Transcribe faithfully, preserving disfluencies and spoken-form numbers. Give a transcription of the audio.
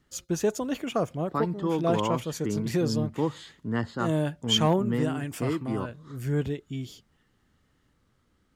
es bis jetzt noch nicht geschafft. Mal gucken, vielleicht schafft das jetzt in dieser Saison. Äh, schauen wir einfach mal, würde ich